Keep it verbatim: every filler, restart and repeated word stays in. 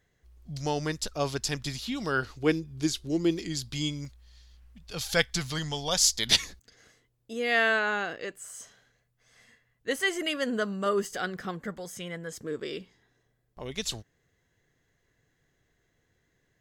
moment of attempted humor when this woman is being effectively molested. Yeah, it's... This isn't even the most uncomfortable scene in this movie. Oh, it gets...